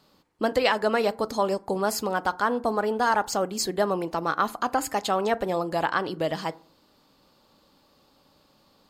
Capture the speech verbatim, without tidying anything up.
Menteri Agama Yakut Holil Qumas mengatakan pemerintah Arab Saudi sudah meminta maaf atas kacaunya penyelenggaraan ibadah haji.